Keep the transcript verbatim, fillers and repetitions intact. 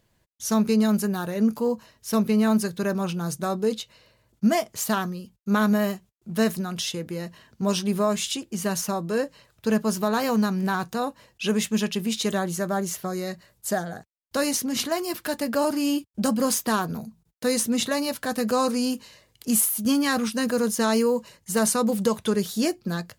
Są pieniądze na rynku, są pieniądze, które można zdobyć. My sami mamy wewnątrz siebie możliwości i zasoby, które pozwalają nam na to, żebyśmy rzeczywiście realizowali swoje cele. To jest myślenie w kategorii dobrostanu. To jest myślenie w kategorii istnienia różnego rodzaju zasobów, do których jednak